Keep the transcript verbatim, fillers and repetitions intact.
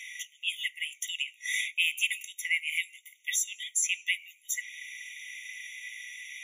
y en la prehistoria. Eh, tiene un coste de diez euros por persona, siempre y cuando se...